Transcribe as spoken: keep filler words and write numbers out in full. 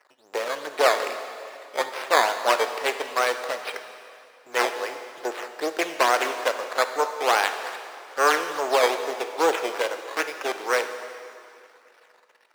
down the gully and saw what had taken my attention, namely the stooping bodies of a couple of blacks hurrying away through the bushes at a pretty good rate.